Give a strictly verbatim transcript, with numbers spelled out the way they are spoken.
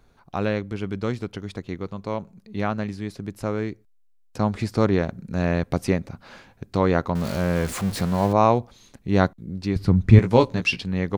ale jakby żeby dojść do czegoś takiego, no to ja analizuję sobie cały, całą historię e, pacjenta. To jak on e, funkcjonował, jak, gdzie są pierwotne przyczyny jego